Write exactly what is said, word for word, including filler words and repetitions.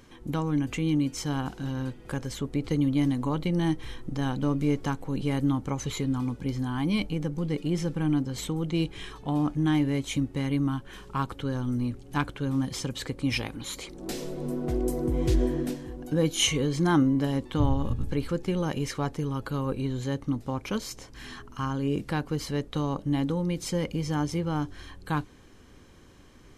Dovoljna činjenica kada su u pitanju njene godine da dobije tako jedno profesionalno priznanje i da bude izabrana da sudi o najvećim perima aktuelni, aktuelne srpske književnosti. Već znam da je to prihvatila i shvatila kao izuzetnu počast, ali kakve sve to nedoumice izaziva, kako